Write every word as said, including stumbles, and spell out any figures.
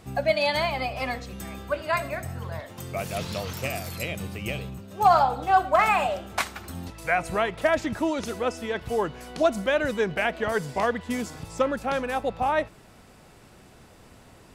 a banana, and an energy drink. What do you got in your cooler? five thousand dollars cash, and it's a Yeti. Whoa, no way! That's right, cash and coolers at Rusty Eck Ford. What's better than backyards, barbecues, summertime, and apple pie?